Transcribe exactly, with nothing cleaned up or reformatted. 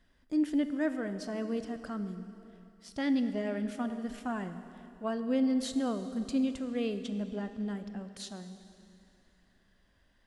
Infinite reverence I await her coming, standing there in front of the fire, while wind and snow continue to rage in the black night outside.